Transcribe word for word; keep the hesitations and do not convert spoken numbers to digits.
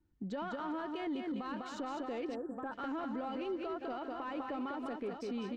जँ अहाँ के लिखबाक शौक अछि तऽ अहाँ ब्लॉगिंग कऽ कऽ पाइ कमा सकैत छी।